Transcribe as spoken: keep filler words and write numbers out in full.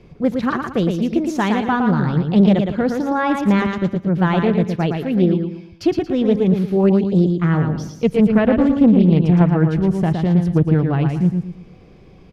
With Talkspace, you can sign up online and get a personalized match with a provider that's right for you, typically within forty-eight hours. It's incredibly convenient to have virtual sessions with your licensed